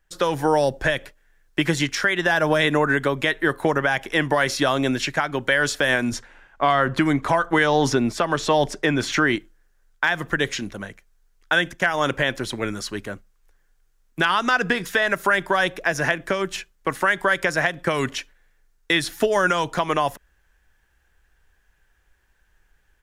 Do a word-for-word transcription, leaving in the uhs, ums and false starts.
overall pick because you traded that away in order to go get your quarterback in Bryce Young, and the Chicago Bears fans are doing cartwheels and somersaults in the street. I have a prediction to make. I think the Carolina Panthers are winning this weekend. Now, I'm not a big fan of Frank Reich as a head coach, but Frank Reich as a head coach is four and oh coming off